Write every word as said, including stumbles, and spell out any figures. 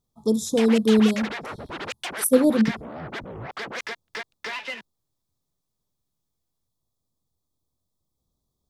Şöyle böyle. Severim.